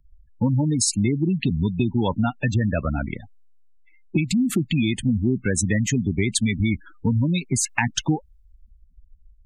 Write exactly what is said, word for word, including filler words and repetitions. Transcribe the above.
उन्होंने स्लेवरी के मुद्दे को अपना एजेंडा बना लिया। अठारह सौ अट्ठावन में हुए प्रेसिडेंशियल डिबेट्स में भी उन्होंने इस एक्ट को